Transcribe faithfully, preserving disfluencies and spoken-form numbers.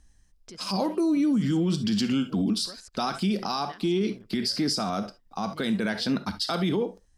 how do you use digital tools ताकि आपके kids के साथ आपका इंटरेक्शन अच्छा भी हो